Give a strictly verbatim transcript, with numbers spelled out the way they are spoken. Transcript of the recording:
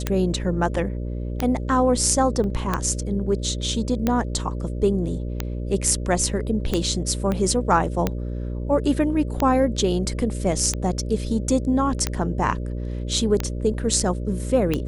restrained her mother. An hour seldom passed in which she did not talk of Bingley, express her impatience for his arrival, or even require Jane to confess that if he did not come back, she would think herself very